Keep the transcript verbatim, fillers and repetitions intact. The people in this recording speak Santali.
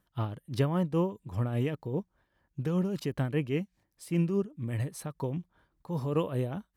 ᱟᱨ ᱡᱟᱣᱟᱭ ᱫᱚ ᱜᱷᱚᱲᱟᱭᱮᱭᱟ ᱠᱚ ᱫᱟᱹᱣᱲᱟᱹ ᱪᱮᱛᱟᱱ ᱨᱮᱜᱮ ᱥᱤᱸᱫᱩᱨ ᱢᱮᱲᱦᱮᱫ ᱥᱟᱠᱚᱢ ᱠᱚ ᱦᱚᱨᱚᱜ ᱟᱭᱟ ᱾